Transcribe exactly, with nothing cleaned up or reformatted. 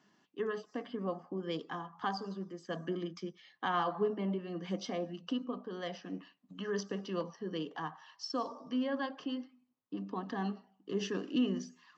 irrespective of who they are, persons with disability, uh, women living with H I V, key population, irrespective of who they are. So the other key important issue is